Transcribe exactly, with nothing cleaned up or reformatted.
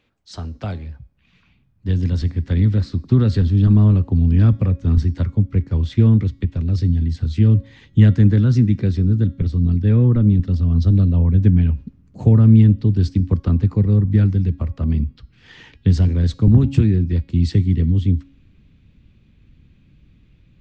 Santague. Desde la Secretaría de Infraestructura se hace un llamado a la comunidad para transitar con precaución, respetar la señalización y atender las indicaciones del personal de obra mientras avanzan las labores de mejoramiento de este importante corredor vial del departamento. Les agradezco mucho y desde aquí seguiremos informando.